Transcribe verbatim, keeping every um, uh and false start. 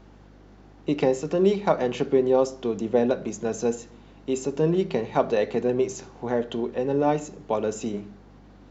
It can certainly help entrepreneurs to develop businesses. It certainly can help the academics who have to analyse policy.